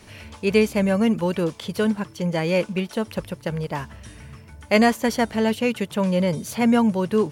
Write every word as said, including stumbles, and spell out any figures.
이들 세 명은 모두 기존 확진자의 밀접 접촉자입니다. 애나스타샤 펠라셰이 주총리는 세 명 모두